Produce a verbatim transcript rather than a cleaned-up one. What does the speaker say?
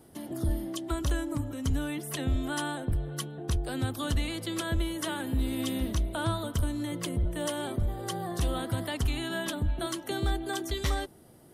Maintenant de nous ils se moquent. Qu'on a trop dit, tu m'as mise à nu. Oh, reconnais tes torts. Tu racontes à qui veut l'entendre que maintenant tu m'as